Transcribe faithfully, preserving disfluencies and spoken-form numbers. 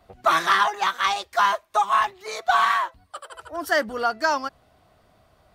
Pakaw na kay ko, tukod di ba? Unsay bulaga nga